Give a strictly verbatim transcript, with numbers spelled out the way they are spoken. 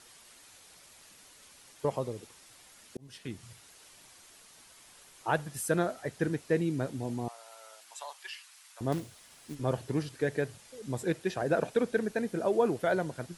روح حضرتك ومشيت. عدت السنه الترم الثاني ما ما ما سقطتش، تمام، ما رحتلوش كده كده ما سقطتش عادي، رحت له الترم الثاني في الاول وفعلا ما خدتش